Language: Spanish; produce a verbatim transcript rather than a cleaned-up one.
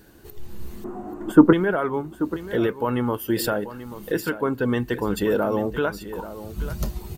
Su primer álbum, el epónimo Suicide, es frecuentemente considerado un clásico.